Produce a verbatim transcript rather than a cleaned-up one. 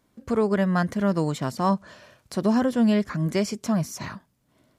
프로그램만 틀어놓으셔서 저도 하루 종일 강제 시청했어요.